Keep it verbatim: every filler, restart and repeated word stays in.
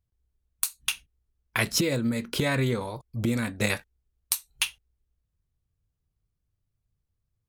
Acel med ki aryo bino adek.